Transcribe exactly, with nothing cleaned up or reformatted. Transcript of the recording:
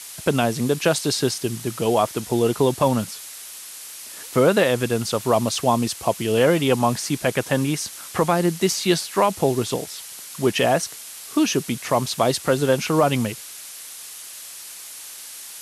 weaponizing the justice system to go after political opponents. Further evidence of Ramaswamy's popularity among CPAC attendees provided this year's straw poll results, which ask who should be Trump's vice presidential running mate.